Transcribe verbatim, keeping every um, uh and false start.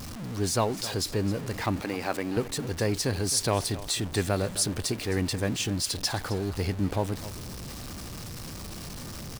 result has been that the company, having looked at the data, has started to develop some particular interventions to tackle the hidden poverty.